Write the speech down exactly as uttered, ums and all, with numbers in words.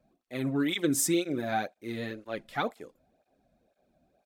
And we're even seeing that in like calculus.